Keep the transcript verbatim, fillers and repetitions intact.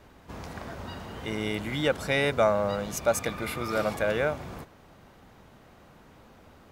Et lui, après, ben, il se passe quelque chose à l'intérieur.